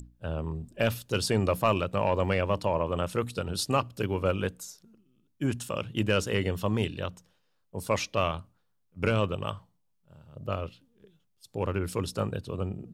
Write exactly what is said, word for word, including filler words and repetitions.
efter syndafallet när Adam och Eva tar av den här frukten, hur snabbt det går väldigt utför i deras egen familj, att de första bröderna där spårar ur fullständigt och den